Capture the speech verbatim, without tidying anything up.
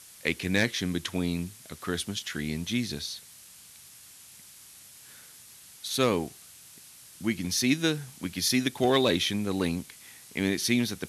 a connection between a Christmas tree and Jesus. So we can see the we can see the correlation, the link. I mean, it seems that the